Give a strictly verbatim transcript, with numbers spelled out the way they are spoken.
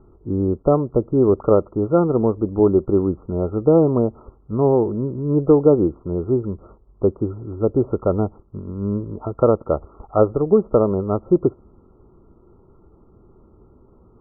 И там такие вот краткие жанры, может быть, более привычные, ожидаемые, но недолговечная. Жизнь таких записок, она коротка. А с другой стороны, насыпать